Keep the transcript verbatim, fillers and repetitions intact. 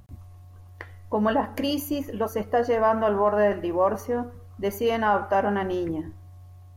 Como la crisis los está llevando al borde del divorcio, deciden adoptar una niña.